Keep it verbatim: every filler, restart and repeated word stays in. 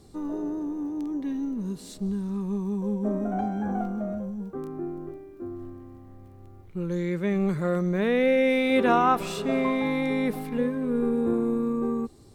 Out in the snow, leaving her made off she flew.